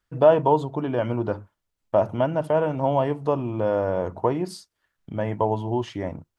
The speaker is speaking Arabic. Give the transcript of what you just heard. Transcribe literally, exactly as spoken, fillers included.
بقى يبوظوا كل اللي يعملوا ده. فأتمنى فعلا إن هو يفضل آه، كويس، ما يبوظوهوش يعني.